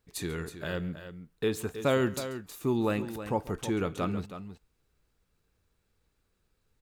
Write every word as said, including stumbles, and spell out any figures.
tour. Um, it was the third full-length proper tour I've done with.